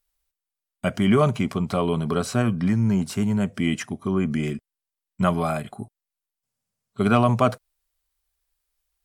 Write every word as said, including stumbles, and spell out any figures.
А пеленки и панталоны бросают длинные тени на печку, колыбель, на Варьку. Когда лампадка